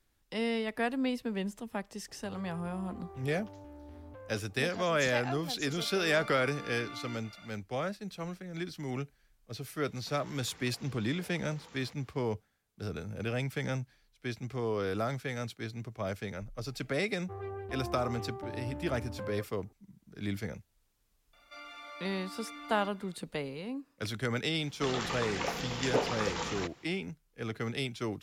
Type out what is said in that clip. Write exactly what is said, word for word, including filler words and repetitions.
Øh, jeg gør det mest med venstre faktisk, selvom jeg er højrehåndet. Ja. Altså der, hvor jeg... Nu, nu sidder jeg og gør det, øh, så man, man bøjer sin tommelfinger en lille smule, og så fører den sammen med spidsen på lillefingeren, spidsen på... Hvad hedder det? Er det ringfingeren? Spidsen på øh, langfingeren, spidsen på pegefingeren. Og så tilbage igen, eller starter man til, øh, direkte tilbage for lillefingeren? Øh, så starter du tilbage, ikke? Altså kører man en, to, tre, fire, tre, to, en, eller kører man en, to,